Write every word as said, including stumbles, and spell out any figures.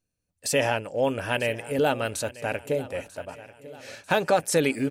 Sehän on hänen elämänsä tärkein tehtävä. Hän katseli